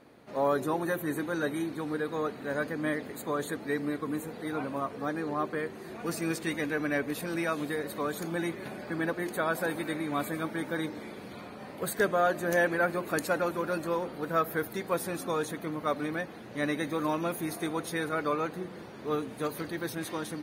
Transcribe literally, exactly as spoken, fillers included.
और जो मुझे फिजिबल लगी, जो मेरे को लगा कि मैं स्कॉलरशिप मेरे को मिल सकती है, तो मैंने वहाँ पे उस यूनिवर्सिटी के अंदर मैंने एडमिशन लिया, मुझे स्कॉलरशिप मिली। फिर मैंने अपनी चार साल की डिग्री वहाँ से कंप्लीट करी। उसके बाद जो है मेरा जो खर्चा था टोटल जो वो था फिफ्टी परसेंट स्कॉलरशिप के मुकाबले में, यानी कि जो नॉर्मल फीस थी वो छः हज़ार डॉलर थी, तो जो फिफ्टी परसेंट स्कॉलरशिप